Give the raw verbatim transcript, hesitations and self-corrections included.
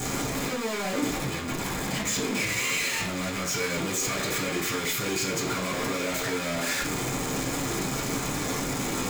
Excellent. I'm not going to say it. Let's talk to Freddie first. Freddie said to come up right after uh